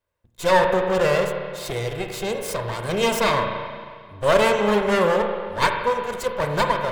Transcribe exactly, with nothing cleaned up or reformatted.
जे auto परस share रिक्षेन समाधानी आसां हांव. बरे मोल मेळोवंक वांटपूण करचें पडना म्हाका.